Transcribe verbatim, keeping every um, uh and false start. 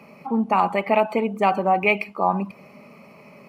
La puntata è caratterizzata da gag comiche